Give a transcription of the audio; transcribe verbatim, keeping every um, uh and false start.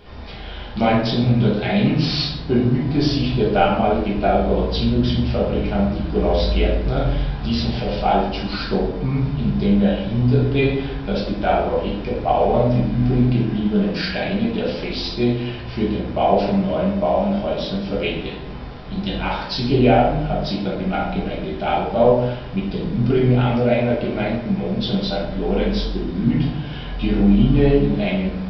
neunzehnhunderteins bemühte sich der damalige Tauber-Zinnungsmitfabrikant Nikolaus Gärtner, diesen Verfall zu stoppen, indem er hinderte, dass die Tauber-Ecker Bauern die übrig gebliebenen Steine der Feste für den Bau von neuen Bauernhäusern verwendeten. In den achtziger Jahren hat sich dann die Marktgemeinde Thalbau mit den übrigen Anrainergemeinden Mons und Sankt Lorenz bemüht, die Ruine in einen